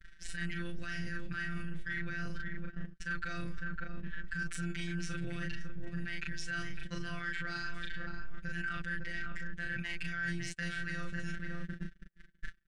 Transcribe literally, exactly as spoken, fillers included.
Send you away of my own free will. So go, cut some beams of wood, and make yourself a large raft with an upper deck that it may carry you safely over.